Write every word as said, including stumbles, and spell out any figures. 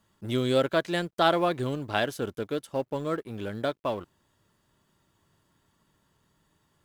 न्यूयॉर्कांतल्यान तारवां घेवन भायर सरतकच हो पंगड इंग्लंडाक पावलो.